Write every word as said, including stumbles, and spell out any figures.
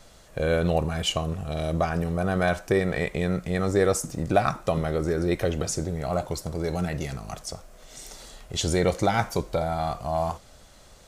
normálisan bánjon benne, mert én, én, én azért azt így láttam meg azért az vé ká es beszédünk, hogy Alekosznak azért van egy ilyen arca. És azért ott látszott a, a